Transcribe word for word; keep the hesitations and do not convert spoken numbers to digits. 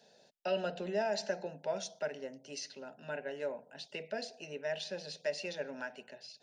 El matollar està compost per llentiscle, margalló, estepes i diverses espècies aromàtiques.